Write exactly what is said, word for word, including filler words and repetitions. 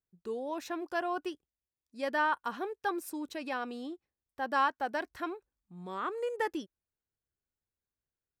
दोषं करोति। यदा अहं तं सूचयामि तदा तदर्थं मां निन्दति।